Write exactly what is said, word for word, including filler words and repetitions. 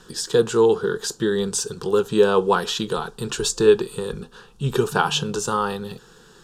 schedule, her experience in Bolivia, why she got interested in eco-fashion design.